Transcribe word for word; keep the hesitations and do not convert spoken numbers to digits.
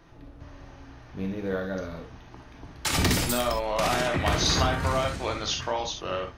Me neither. I got a. No, I have my sniper rifle and this crossbow.